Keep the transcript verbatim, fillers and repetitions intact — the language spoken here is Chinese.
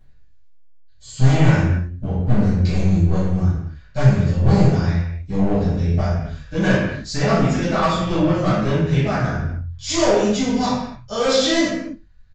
虽然我不能给你温暖，但你的未来有我的陪伴。等等，谁要你这个大叔的温暖跟陪伴啊？就一句话，恶心！